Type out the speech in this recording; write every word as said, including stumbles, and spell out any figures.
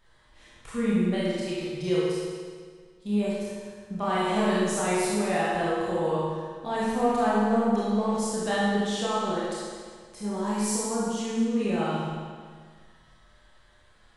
Premeditated guilt. Yet, by heavens I swear, Belcour, I thought I loved the lost, abandoned Charlotte, till I saw Julia.